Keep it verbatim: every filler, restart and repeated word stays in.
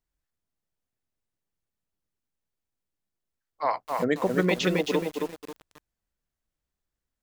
Ó, eu me comprometi no grupo.